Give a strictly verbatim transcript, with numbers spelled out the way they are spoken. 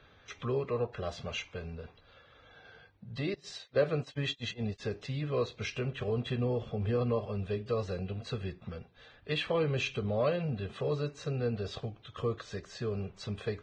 Blut oder Plasmaspende. Dies lebenswichtige Initiative ist bestimmt Grund genug, um hier noch einen Weg der Sendung zu widmen. Ich freue mich, dem Morgen, den Vorsitzenden des R U C-Sektion zum